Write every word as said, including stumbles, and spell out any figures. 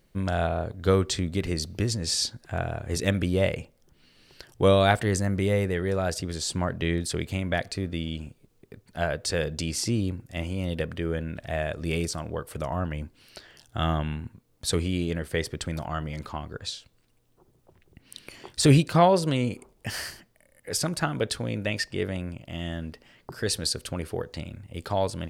uh, go to get his business, uh, his M B A. Well, after his M B A, they realized he was a smart dude, so he came back to the uh, to D C, and he ended up doing uh, liaison work for the Army. Um, so he interfaced between the Army and Congress. So he calls me sometime between Thanksgiving and Christmas of twenty fourteen. He calls me